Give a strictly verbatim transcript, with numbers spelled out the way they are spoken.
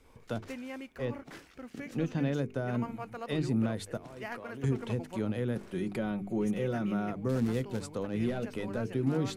Nythän eletään ensimmäistä lyhyt hetki on eletty ikään kuin elämää Bernie Ecclestonen jälkeen. Täytyy muistaa,